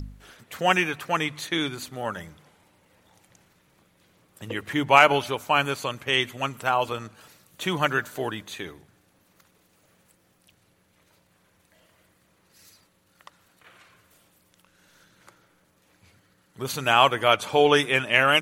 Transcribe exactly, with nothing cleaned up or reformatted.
twenty to twenty-two this morning. In your pew Bibles, you'll find this on page one thousand two hundred forty-two. Listen now to God's holy, inerrant,